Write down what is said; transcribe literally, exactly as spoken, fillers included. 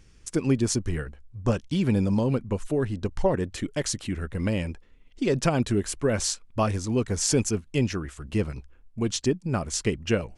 instantly disappeared. But even in the moment before he departed to execute her command, he had time to express by his look a sense of injury forgiven, which did not escape Joe.